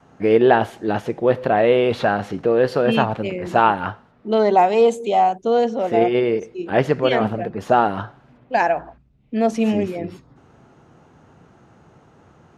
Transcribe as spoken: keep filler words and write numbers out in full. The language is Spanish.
que él las, las secuestra a ellas y todo eso, esa es Sí, bastante que pesada. lo de la bestia, todo eso, la verdad que Sí, sí. ahí se pone Bien, bastante claro. pesada. Claro. No, sí, muy Sí, sí, bien. sí.